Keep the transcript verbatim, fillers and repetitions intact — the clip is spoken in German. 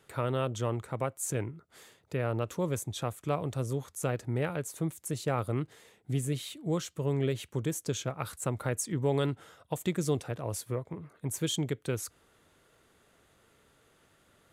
Colonel John Kabat-Zinn. Der Naturwissenschaftler untersucht seit mehr als fünfzig Jahren, wie sich ursprünglich buddhistische Achtsamkeitsübungen auf die Gesundheit auswirken. Inzwischen gibt es